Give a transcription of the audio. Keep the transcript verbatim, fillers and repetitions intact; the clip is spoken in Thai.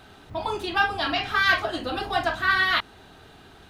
เพราะมึงคิดว่ามึงอะไม่พลาดคนอื่นก็ไม่ควรจะพลาด